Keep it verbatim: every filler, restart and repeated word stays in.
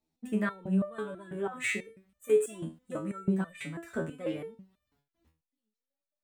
题呢，我们又问了问吕老师，最近有没有遇到什么特别的人？